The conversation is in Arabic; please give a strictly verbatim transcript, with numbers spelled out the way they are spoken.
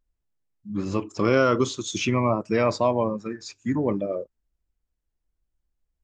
بالظبط. طب هي جوست اوف تسوشيما هتلاقيها صعبة زي سكيرو ولا؟